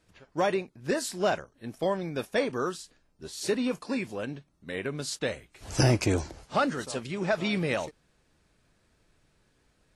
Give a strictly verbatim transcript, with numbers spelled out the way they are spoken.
writing this letter informing the Fabers the city of Cleveland made a mistake. Thank you. Hundreds of you have emailed